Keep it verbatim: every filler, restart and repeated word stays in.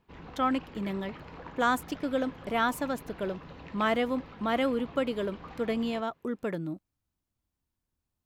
Electronic ഇനങ്ങൾ, പ്ലാസ്റ്റിക്കുകളും രാസവസ്തുക്കളും, മരവും മര ഉരുപ്പടികളും തുടങ്ങിയവ ഉൾപ്പെടുന്നു.